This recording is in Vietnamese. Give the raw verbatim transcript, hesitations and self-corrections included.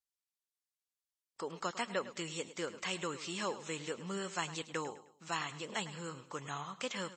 Cũng có tác động từ hiện tượng thay đổi khí hậu về lượng mưa và nhiệt độ và những ảnh hưởng của nó kết hợp.